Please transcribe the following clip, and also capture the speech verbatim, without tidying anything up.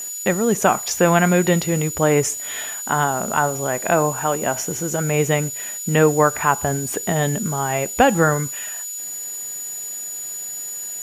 it really sucked. So when I moved into a new place, uh, I was like, oh, hell yes, this is amazing. No work happens in my bedroom.